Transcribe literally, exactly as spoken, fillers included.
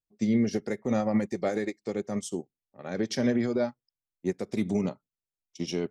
tým, že prekonávame tie bariéry, ktoré tam sú. A najväčšia nevýhoda je tá tribúna. Čiže